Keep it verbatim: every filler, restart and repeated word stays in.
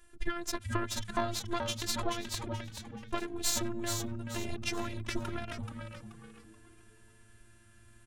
appearance at first caused much disquiet, but it was soon known that they had joined Trucameta.